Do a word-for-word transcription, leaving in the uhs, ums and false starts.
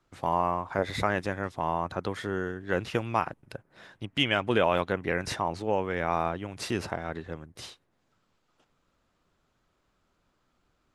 房还是商业健身房，它都是人挺满的，你避免不了要跟别人抢座位啊、用器材啊这些问题。